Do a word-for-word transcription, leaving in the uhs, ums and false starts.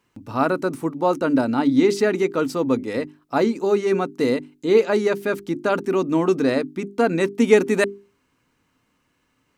ಭಾರತದ್ ಫುಟ್ಬಾಲ್ ತಂಡನ ಏಷ್ಯಾಡ್ಗೆ ಕಳ್ಸೋ ಬಗ್ಗೆ I O A ಮತ್ತೆ ಎ ಐ ಎಫ್ ಎಫ್ ಕಿತ್ತಾಡ್ತಿರೋದ್ ನೋಡುದ್ರೆ ಪಿತ್ತ ನೆತ್ತಿಗೇರ್ತಿದೆ.